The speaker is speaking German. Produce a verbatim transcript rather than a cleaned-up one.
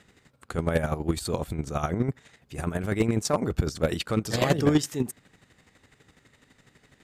können wir ja ruhig so offen sagen, wir haben einfach gegen den Zaun gepisst, weil ich konnte es ja, durch den